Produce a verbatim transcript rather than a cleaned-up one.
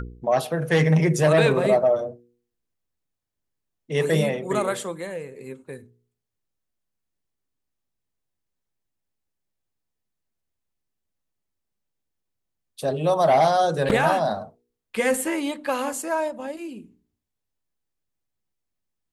मार्शमेट फेंकने की जगह अबे ढूंढ भाई, रहा था मैं। ए पे ही भाई है, ए पे पूरा ही है। रश हो गया है ये पे। चल लो महाराज, अरे क्या? ना। कैसे? ये कहाँ से आए भाई?